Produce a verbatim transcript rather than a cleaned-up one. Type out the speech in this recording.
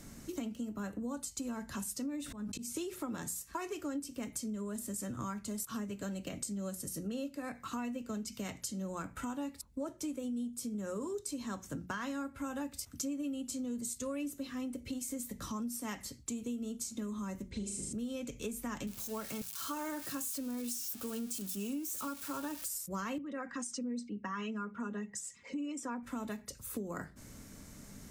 Thinking about what do our customers want to see from us? How are they going to get to know us as an artist? How are they going to get to know us as a maker? How are they going to get to know our product? What do they need to know to help them buy our product? Do they need to know the stories behind the pieces, the concept? Do they need to know how the piece is made? Is that important? How are customers going to use our products? Why would our customers be buying our products? Who is our product for?